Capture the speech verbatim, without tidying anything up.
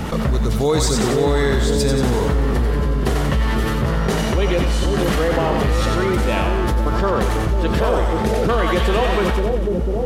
With the voice of the Warriors, Tim Roye. Wiggins, Draymond with screen down for Curry. To Curry. Curry gets it open.